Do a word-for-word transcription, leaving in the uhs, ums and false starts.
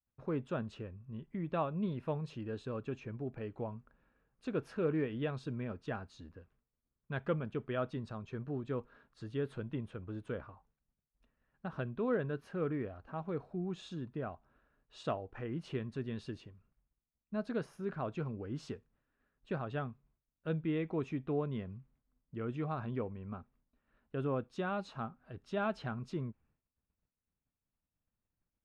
会赚钱，你遇到逆风期的时候就全部赔光，这个策略一样是没有价值的。那根本就不要进场，全部就直接存定存不是最好。那很多人的策略啊，他会忽视掉少赔钱这件事情。那这个思考就很危险，就好像 N B A 过去多年有一句话很有名嘛，叫做加强呃加强进